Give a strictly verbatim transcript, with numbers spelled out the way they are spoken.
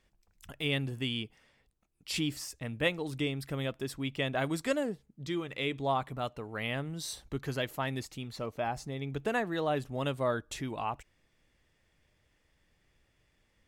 and the Chiefs and Bengals games coming up this weekend. I was going to do an A block about the Rams because I find this team so fascinating, but then I realized one of our two options